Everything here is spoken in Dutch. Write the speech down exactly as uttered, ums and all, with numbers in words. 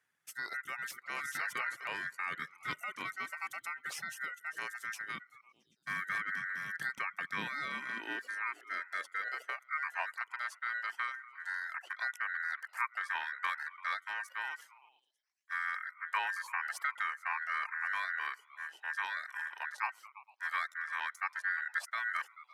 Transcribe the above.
Basis van de stukken van de